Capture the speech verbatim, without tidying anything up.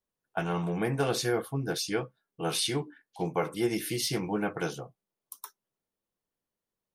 En el moment de la seva fundació, l'arxiu compartia edifici amb una presó.